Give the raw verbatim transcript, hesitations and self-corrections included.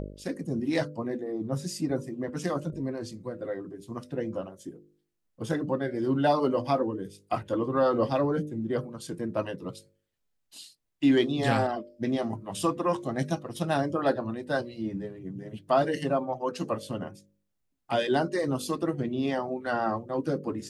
¿sabes que tendrías? Ponerle, no sé si eran, me parece bastante menos de cincuenta la que pensé, unos treinta han sido. O sea que ponerle de un lado de los árboles hasta el otro lado de los árboles tendrías unos setenta metros. Y venía, veníamos nosotros con estas personas dentro de la camioneta de, mi, de, de mis padres, éramos ocho personas. Adelante de nosotros venía una, un auto de policía.